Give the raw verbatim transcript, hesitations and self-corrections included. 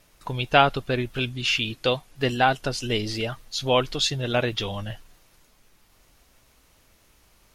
Comitato per il plebiscito dell'Alta Slesia svoltosi nella regione.